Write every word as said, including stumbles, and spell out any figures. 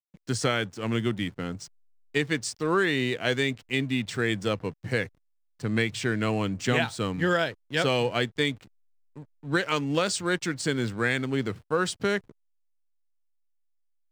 decides I'm going to go defense. If it's three, I think Indy trades up a pick to make sure no one jumps yeah, them. You're right. Yep. So I think unless Richardson is randomly the first pick,